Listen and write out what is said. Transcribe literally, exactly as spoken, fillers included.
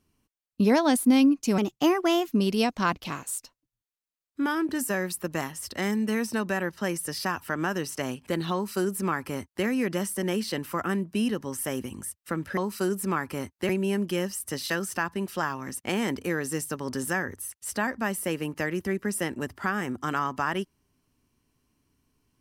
You're listening to an Airwave Media Podcast. Mom deserves the best, and there's no better place to shop for Mother's Day than Whole Foods Market. They're your destination for unbeatable savings. From Whole Foods Market, premium gifts to show-stopping flowers and irresistible desserts. Start by saving thirty-three percent with Prime on all body